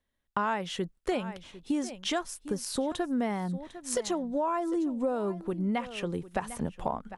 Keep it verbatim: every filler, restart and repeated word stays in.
I should think I should he is think just the sort of man such a wily rogue would naturally fasten upon.